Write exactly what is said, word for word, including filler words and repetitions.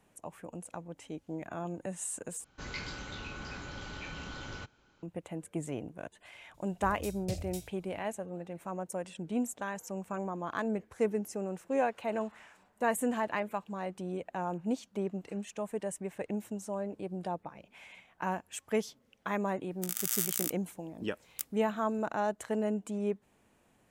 Auch für uns Apotheken ähm, ist, ist Kompetenz gesehen wird. Und da eben mit den P D S, also mit den pharmazeutischen Dienstleistungen, fangen wir mal an mit Prävention und Früherkennung. Da sind halt einfach mal die äh, Nicht-Lebend-Impfstoffe, dass wir verimpfen sollen, eben dabei. Äh, sprich, einmal eben bezüglich den Impfungen. Ja. Wir haben äh, drinnen die